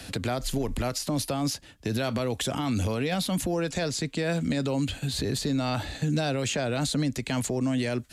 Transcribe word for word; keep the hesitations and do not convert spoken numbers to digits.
plats, vårdplats någonstans. Det drabbar också anhöriga som får ett helsike med dem, sina nära och kära som inte kan få någon hjälp.